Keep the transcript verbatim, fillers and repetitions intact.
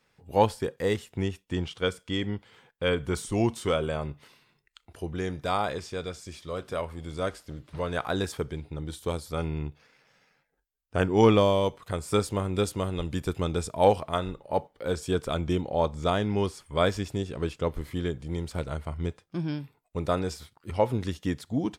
Du brauchst dir echt nicht den Stress geben, äh, das so zu erlernen. Problem da ist ja, dass sich Leute auch, wie du sagst, die wollen ja alles verbinden. Dann bist du, hast du dann deinen Urlaub, kannst das machen, das machen, dann bietet man das auch an. Ob es jetzt an dem Ort sein muss, weiß ich nicht, aber ich glaube für viele, die nehmen es halt einfach mit. Mhm. Und dann ist, hoffentlich geht's gut,